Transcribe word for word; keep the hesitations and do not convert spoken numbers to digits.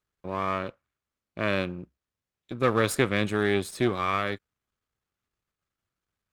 a lot, and the risk of injury is too high.